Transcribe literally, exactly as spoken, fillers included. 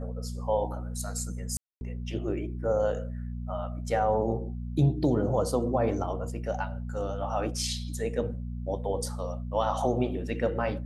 有的时候可能三四点四点就会有一个呃比较印度人或者是外劳的这个安哥，然后还会骑这个摩托车，然后后面有这个卖